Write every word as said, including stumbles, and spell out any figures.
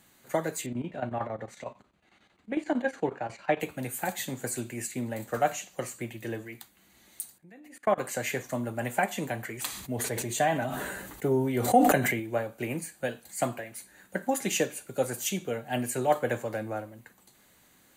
products you need are not out of stock. Based on this forecast, high-tech manufacturing facilities streamline production for speedy delivery. And then these products are shipped from the manufacturing countries, most likely China, to your home country via planes, well, sometimes, but mostly ships because it's cheaper and it's a lot better for the environment.